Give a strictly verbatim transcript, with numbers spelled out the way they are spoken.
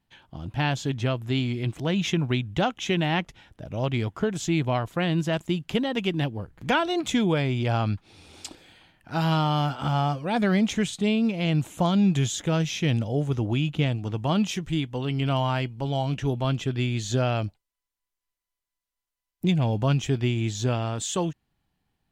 on passage of the Inflation Reduction Act, that audio courtesy of our friends at the Connecticut Network. Got into a um, uh, uh, rather interesting and fun discussion over the weekend with a bunch of people, and, you know, I belong to a bunch of these, uh, you know, a bunch of these uh, social